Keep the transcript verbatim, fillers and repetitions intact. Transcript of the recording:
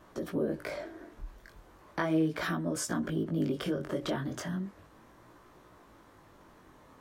at work. A camel stampede nearly killed the janitor.